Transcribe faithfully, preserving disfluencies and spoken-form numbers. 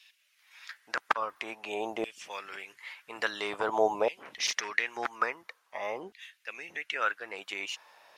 The party gained a following in the labor movement, student movement, and community organizations.